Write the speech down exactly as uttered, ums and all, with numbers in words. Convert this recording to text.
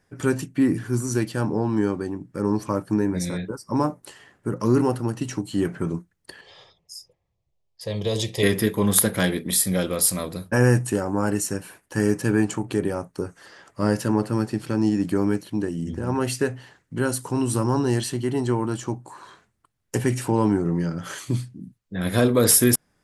pratik bir hızlı zekam olmuyor benim. Ben onun farkındayım mesela Evet. biraz. Ama böyle ağır matematiği çok iyi yapıyordum. Sen birazcık T Y T konusunda kaybetmişsin galiba sınavda. Evet ya, maalesef. T Y T beni çok geriye attı. A Y T matematik falan iyiydi. Geometrim de Hı iyiydi. hı. Ama işte biraz konu zamanla yarışa gelince orada çok efektif olamıyorum ya. Yani galiba stres